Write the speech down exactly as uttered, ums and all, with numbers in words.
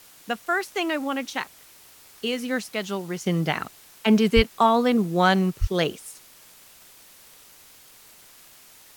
The first thing I want to check, is your schedule written down? And is it all in one place?